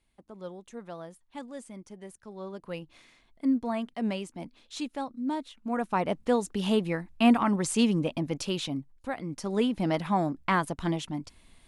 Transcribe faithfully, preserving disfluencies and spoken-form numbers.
The little Travillas had listened to this colloquy in blank amazement. She felt much mortified at Phil's behavior, and on receiving the invitation, threatened to leave him at home as a punishment.